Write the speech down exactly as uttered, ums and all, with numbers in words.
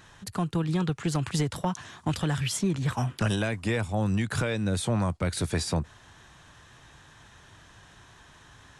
Quant au lien de plus en plus étroit entre la Russie et l'Iran. La guerre en Ukraine, son impact se fait sentir.